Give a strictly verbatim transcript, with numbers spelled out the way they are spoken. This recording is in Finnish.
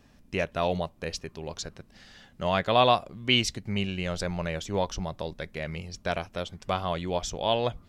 tietää omat testitulokset. Et no aika lailla viisikymmentä milliä on semmoinen, jos juoksumatol tekee, mihin se tärähtää, jos nyt vähän on juossut alle.